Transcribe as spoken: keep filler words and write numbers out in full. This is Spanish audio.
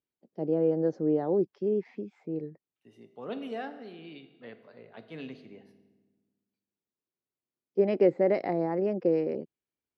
Estaría viviendo su vida. Uy, qué difícil. Sí, sí, por un día y, eh, p eh, ¿a quién elegirías? Tiene que ser, eh, alguien que